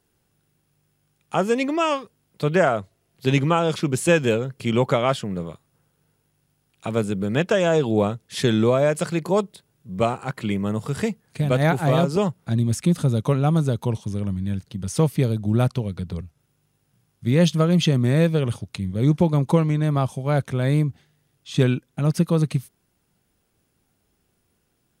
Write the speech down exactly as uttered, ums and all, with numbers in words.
אז זה נגמר, אתה יודע, זה נגמר איכשהו בסדר, כי לא קרה שום דבר. אבל זה באמת היה אירוע שלא היה צריך לקרות באקלים הנוכחי, כן, בתקופה היה, הזו. היה, אני מסכים איתך, זה הכל, למה זה הכל חוזר למנהלת? כי בסוף היא הרגולטור הגדול. ויש דברים שהם מעבר לחוקים, והיו פה גם כל מיני מאחורי הקלעים של, אני לא רוצה לקרוא לזה כיף,